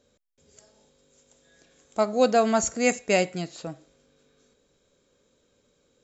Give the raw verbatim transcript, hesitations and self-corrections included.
погода в москве в пятницу